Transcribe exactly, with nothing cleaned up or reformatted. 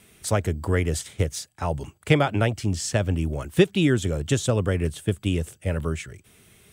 It's like a greatest hits album. Came out in nineteen seventy-one, fifty years ago. It just celebrated its fiftieth anniversary.